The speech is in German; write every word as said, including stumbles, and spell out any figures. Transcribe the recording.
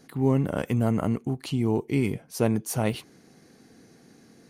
Figuren erinnern an Ukiyo-e, seine Zeichnungen